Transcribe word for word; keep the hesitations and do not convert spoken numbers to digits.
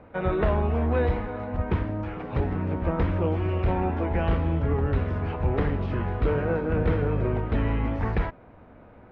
And along the way, hope to find some more forgotten words or ancient melodies.